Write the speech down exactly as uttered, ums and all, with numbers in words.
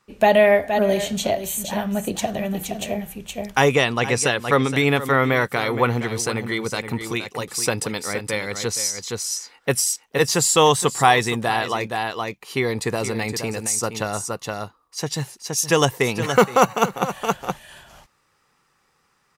better, better relationships, relationships um, with each other in the future. In the future. I, again, like I, I said, like from I said, being from, from America, I one hundred percent agree with that complete, that complete like sentiment like, right there. It's right just, there. it's just, it's, it's just so it's surprising, so surprising that like that like here in two thousand nineteen, it's such a, such a, such a, such still a thing. Still a thing.